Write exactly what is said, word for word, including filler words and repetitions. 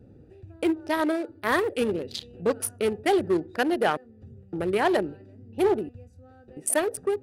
in Tamil and English, books in Telugu, Kannada, Malayalam, Hindi, Sanskrit,